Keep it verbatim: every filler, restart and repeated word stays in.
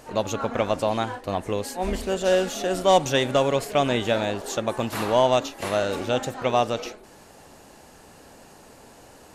dobrze poprowadzone, to na plus. No, myślę, że już jest dobrze i w dobrą stronę idziemy. Trzeba kontynuować, nowe rzeczy wprowadzać.